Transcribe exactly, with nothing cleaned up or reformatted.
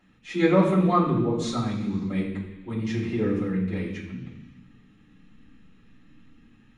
She had often wondered what sign he would make when he should hear of her engagement.